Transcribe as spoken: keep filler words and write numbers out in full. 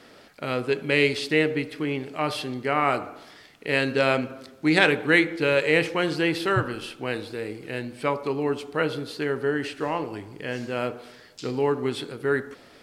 uh, that may stand between us and God. And um, we had a great uh, Ash Wednesday service Wednesday and felt the Lord's presence there very strongly. And uh, the Lord was very